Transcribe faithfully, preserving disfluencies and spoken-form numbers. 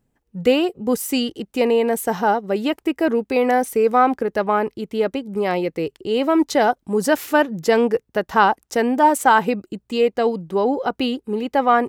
दे बुस्सी इत्यनेन सह वैयक्तिकरूपेण सेवां कृतवान् इति अपि ज्ञायते, एवं च मुज़ऴ्ऴर् जङ्ग् तथा चन्दा साहिब् इत्येतौ द्वौ अपि मिलितवान्।